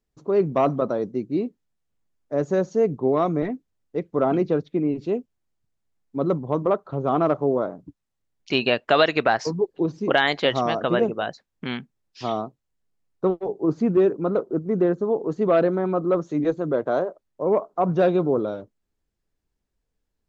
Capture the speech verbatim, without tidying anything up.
उसको एक बात बताई थी कि ऐसे ऐसे गोवा में एक पुरानी चर्च के नीचे मतलब बहुत बड़ा खजाना रखा हुआ है। ठीक है, कबर के पास। और वो उसी, पुराने चर्च में हाँ ठीक कबर है, के पास। हम्म। हाँ। तो वो उसी देर मतलब इतनी देर से वो उसी बारे में मतलब सीरियस में बैठा है, और वो अब जाके बोला है।